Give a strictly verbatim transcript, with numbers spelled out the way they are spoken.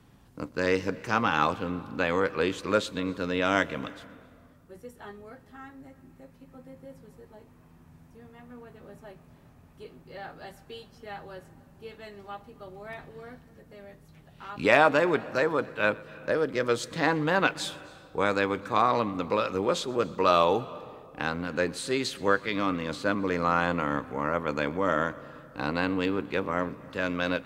that they had come out and they were at least listening to the arguments. Was this unwork time that, that people did this? Was it like, do you remember whether it was like get, uh, a speech that was given while people were at work, that they were Yeah, they would, they would, uh, they would give us ten minutes where they would call them, the, bl the whistle would blow, and they'd cease working on the assembly line or wherever they were, and then we would give our ten minute